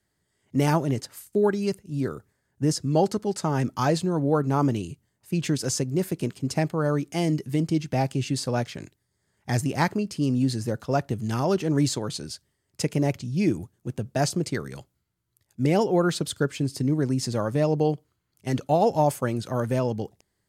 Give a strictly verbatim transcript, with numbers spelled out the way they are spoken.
Now in its fortieth year, this multiple-time Eisner Award nominee features a significant contemporary and vintage back-issue selection, as the Acme team uses their collective knowledge and resources to connect you with the best material. Mail order subscriptions to new releases are available, and all offerings are available